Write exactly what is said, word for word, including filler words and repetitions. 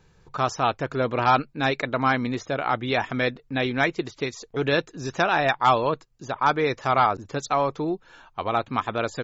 ካሳ ተክለ ብርሃን ናይ ቀዳማይ ሚኒስተር አብይ አሕመድ ናይ ዩናይትድ ስቴትስ ዑደት ዝተራየ ዓወት ዝዓበየ ተራ ዝተጻወቱ አባላት ማሕበረሰብ